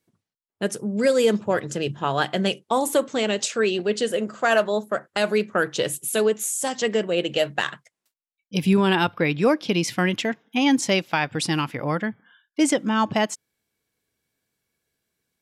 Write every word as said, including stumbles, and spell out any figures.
That's really important to me, Paula. And they also plant a tree, which is incredible for every purchase. So it's such a good way to give back. If you want to upgrade your kitty's furniture and save five percent off your order, visit Mal Pets.